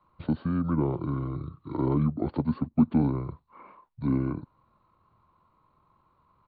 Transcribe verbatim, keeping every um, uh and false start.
Sí, sí, mira, eh, hay bastante circuito de, de,